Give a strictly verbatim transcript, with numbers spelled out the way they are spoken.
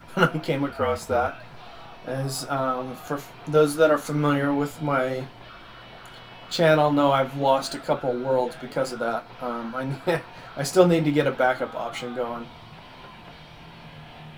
I came across that. As um, for those that are familiar with my channel know, I've lost a couple worlds because of that. Um, I I still need to get a backup option going.